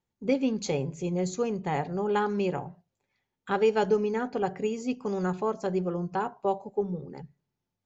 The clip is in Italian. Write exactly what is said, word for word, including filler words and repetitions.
De Vincenzi nel suo interno la ammirò. Aveva dominato la crisi con una forza di volontà poco comune.